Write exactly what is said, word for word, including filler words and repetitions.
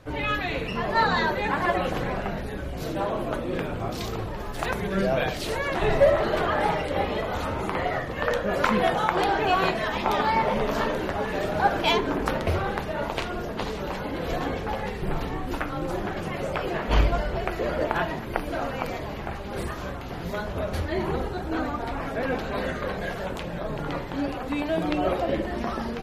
Do you know me?